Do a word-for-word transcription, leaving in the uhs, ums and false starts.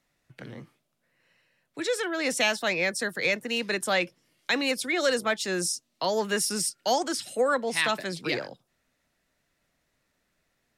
happening. Which isn't really a satisfying answer for Anthony, but it's like, I mean, it's real in as much as all of this is, all this horrible Happened, stuff is real.